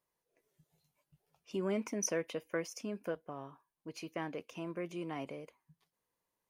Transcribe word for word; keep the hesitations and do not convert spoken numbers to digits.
He went in search of first-team football, which he found at Cambridge United.